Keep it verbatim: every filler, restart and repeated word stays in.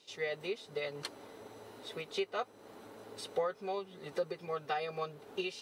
reddish, then switch it up, sport mode, little bit more diamond-ish